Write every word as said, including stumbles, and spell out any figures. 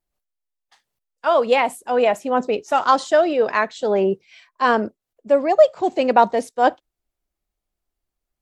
Oh, yes. Oh, yes. He wants me. So I'll show you actually. Um, the really cool thing about this book